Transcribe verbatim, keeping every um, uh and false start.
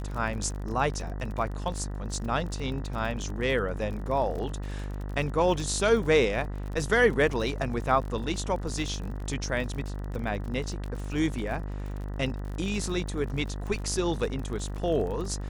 times lighter and by consequence nineteen times rarer than gold, and gold is so rare as very readily and without the least opposition to transmit the magnetic effluvia and easily to admit quicksilver into its pores,